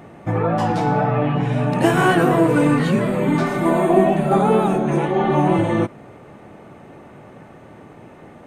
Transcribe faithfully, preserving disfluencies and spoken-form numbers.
Not over you.